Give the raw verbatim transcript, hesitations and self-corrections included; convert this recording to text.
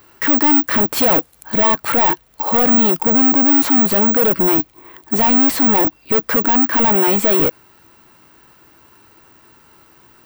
खोगोन खान्थियाव रागफ्रा हरनि गुबुन गुबुन समजों गोरोबनाय जायनि समाव यक्षगान खालामनाय जायो।